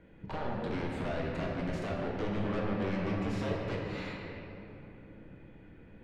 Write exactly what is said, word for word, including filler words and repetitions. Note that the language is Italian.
Incontri fra i capi di Stato e di governo dei ventisette